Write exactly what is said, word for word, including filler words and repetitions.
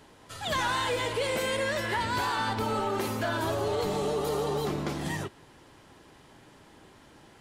나의 길을 가고 있다고.